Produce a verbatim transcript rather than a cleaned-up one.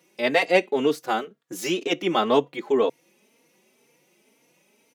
এনে এক অনুষ্ঠান যি এটি মানৱ কিশোৰক